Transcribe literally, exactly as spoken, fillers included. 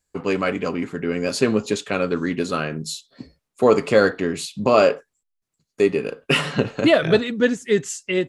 blame I D W for doing that. Same with just kind of the redesigns for the characters, but they did it. yeah, but it, but it's it's it